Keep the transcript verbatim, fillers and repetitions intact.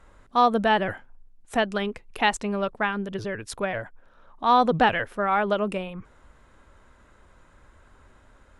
All the better, said Link, casting a look round the deserted square. All the better for our little game.